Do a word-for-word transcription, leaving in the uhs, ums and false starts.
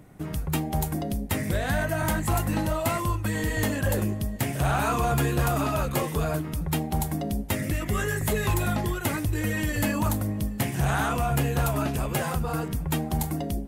Mera satino wabumbire awa mila wakokwan Nibule singa murandiwa awa mila watabraman